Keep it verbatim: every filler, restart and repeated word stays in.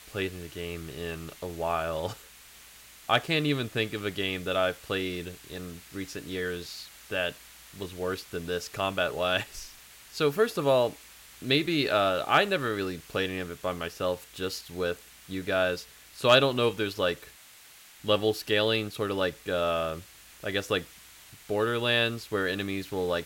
played the game in a while. I can't even think of a game that I've played in recent years that was worse than this combat-wise. So first of all, maybe uh, I never really played any of it by myself, just with you guys. So I don't know if there's like level scaling, sort of like uh, I guess like Borderlands, where enemies will like